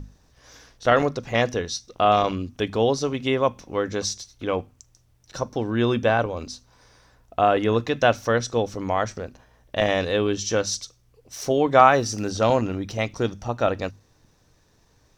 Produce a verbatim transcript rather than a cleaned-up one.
Starting with the Panthers, um, the goals that we gave up were just, you know, a couple really bad ones. Uh, you look at that first goal from Marchment, and it was just four guys in the zone, and we can't clear the puck out again.